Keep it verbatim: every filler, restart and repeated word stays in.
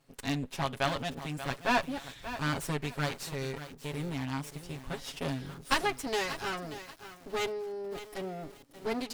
and child development and things like that. Uh, so it'd be great to get in there and ask a few questions. I'd like to know um, when and when did